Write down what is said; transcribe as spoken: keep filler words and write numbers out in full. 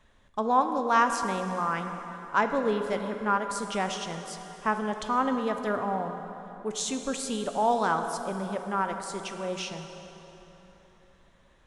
Along the last name line, I believe that hypnotic suggestions have an autonomy of their own, which supersede all else in the hypnotic situation.